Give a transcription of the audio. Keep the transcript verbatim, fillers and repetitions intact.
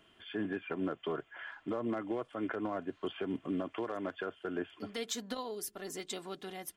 cinci de semnături. Doamna Goț încă nu a depus semnătura în această listă. Deci douăsprezece voturi ați